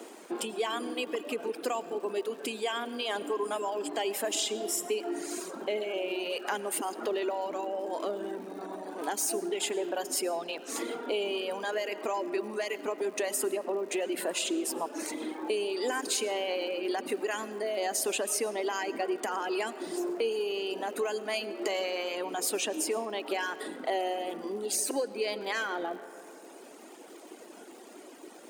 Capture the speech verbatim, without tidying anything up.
tutti gli anni, perché purtroppo come tutti gli anni ancora una volta i fascisti eh, hanno fatto le loro eh, assurde celebrazioni, e una vera e propria, un vero e proprio gesto di apologia di fascismo. E l'A C I è la più grande associazione laica d'Italia e naturalmente è un'associazione che ha eh, nel suo D N A la